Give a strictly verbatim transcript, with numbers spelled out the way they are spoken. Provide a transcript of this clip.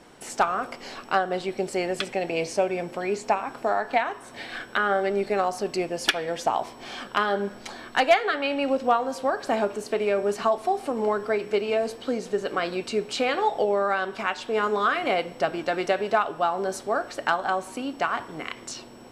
stock. Um, as you can see, this is going to be a sodium-free stock for our cats, um, and you can also do this for yourself. Um, again, I'm Amy with Wellness Works. I hope this video was helpful. For more great videos, please visit my YouTube channel or um, catch me online at w w w dot wellness works l l c dot net.